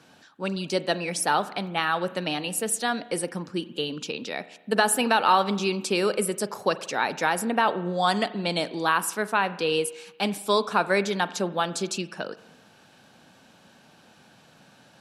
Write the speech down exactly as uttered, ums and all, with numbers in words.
when you did them yourself, and now with the Mani system is a complete game changer. The best thing about Olive and June too is it's a quick dry. Dries in about one minute, lasts for five days, and full coverage in up to one to two coats.